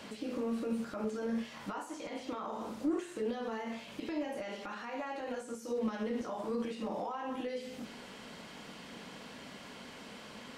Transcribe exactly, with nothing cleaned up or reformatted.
vier Komma fünf Gramm drin, was ich endlich mal auch gut finde, weil ich bin ganz ehrlich, bei Highlightern ist es so, man nimmt auch wirklich mal ordentlich